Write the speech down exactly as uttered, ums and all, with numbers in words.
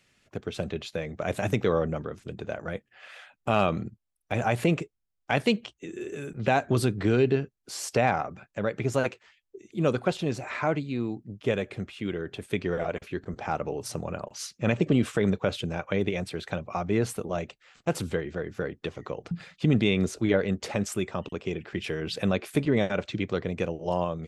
the percentage thing, but I, th I think there were a number of them did that, right? Um, I, I think I think that was a good stab, right? Because like, you know, the question is, how do you get a computer to figure out if you're compatible with someone else? And I think when you frame the question that way, the answer is kind of obvious that like, that's very, very, very difficult. Human beings, we are intensely complicated creatures, and like figuring out if two people are going to get along